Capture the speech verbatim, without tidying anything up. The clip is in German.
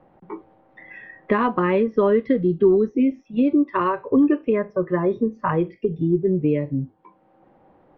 Dabei sollte die Dosis jeden Tag ungefähr zur gleichen Zeit gegeben werden.